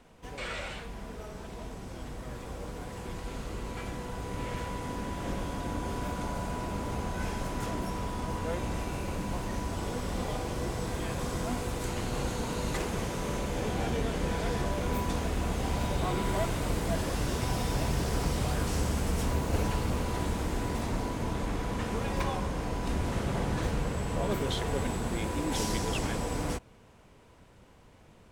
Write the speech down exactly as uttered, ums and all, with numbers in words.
All of this equipment can be easily dismantled.